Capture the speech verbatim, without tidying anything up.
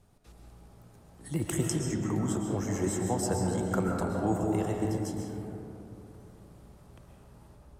Les critiques du blues ont jugé souvent sa musique comme étant pauvre et répétitive.